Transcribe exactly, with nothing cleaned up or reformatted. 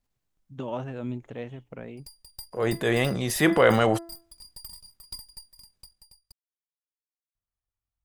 doce, dos mil trece, por ahí. Oíste bien. Y sí, pues me gustó.